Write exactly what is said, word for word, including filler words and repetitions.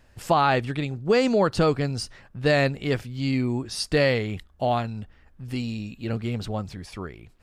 five, you're getting way more tokens than if you stay on the, you know, games one through three.